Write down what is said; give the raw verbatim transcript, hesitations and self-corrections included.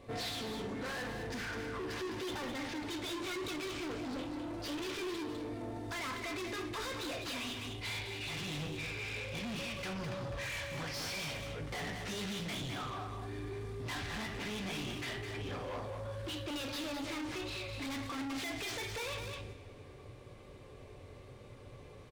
सूरज, खूबसूरती और नासूरती तो इंसान के दिल से होती है, चेहरे से नहीं। और आपका दिल तो बहुत ही अच्छा है। तुम मुझसे डरती भी नहीं हो, नफरत भी नहीं करती हो। इतने अच्छे इंसान से भला कौन नफरत कर सकता है?